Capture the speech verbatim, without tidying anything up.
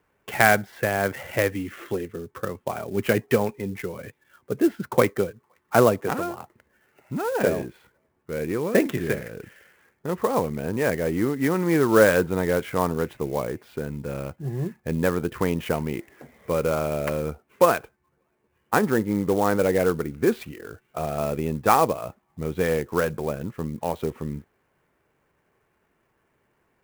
Cab Sav heavy flavor profile, which I don't enjoy. But this is quite good. I like this ah, a lot. Nice. So, glad you like thank you, it. Sir. No problem, man. Yeah, I got you, you and me the reds, and I got Sean and Rich the whites, and uh, mm-hmm. and never the twain shall meet. But uh, but I'm drinking the wine that I got everybody this year, uh, the Indaba Mosaic Red Blend from also from